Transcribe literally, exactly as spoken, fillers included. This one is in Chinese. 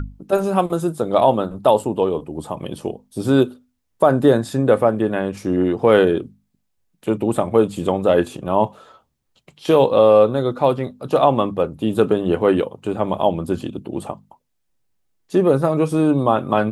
但是他们是整个澳门到处都有赌场，没错，只是饭店新的饭店那一区会就赌场会集中在一起，然后就呃那个靠近就澳门本地这边也会有，就是他们澳门自己的赌场，基本上就是蛮蛮